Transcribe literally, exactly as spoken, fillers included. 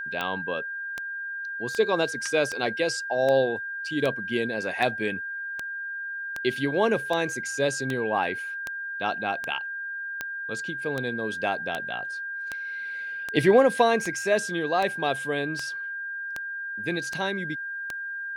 down, but we'll stick on that success. And I guess I'll tee it up again as I have been. If you want to find success in your life, dot, dot, dot. Let's keep filling in those dot, dot, dots. If you want to find success in your life, my friends, then it's time you be